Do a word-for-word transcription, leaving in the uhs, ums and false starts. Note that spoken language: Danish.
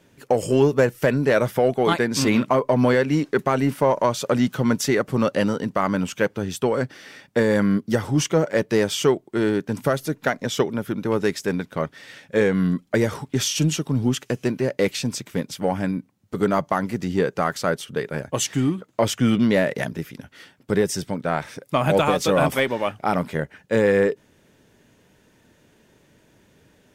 overhovedet, hvad fanden det er, der foregår Nej. i den scene. Mm. Og, og må jeg lige, bare lige for os at lige kommentere på noget andet end bare manuskript og historie. Øhm, jeg husker, at da jeg så, øh, den første gang, jeg så den her film, det var The Extended Cut. Øhm, og jeg, jeg synes, jeg kunne huske, at den der action-sekvens, hvor han begynder at banke de her Darkseid-soldater her. Og skyde? Og skyde dem, ja. Jamen, det er fint. På det her tidspunkt, der er... Nå, han, der, der, han dræber bare. I don't care. Øh,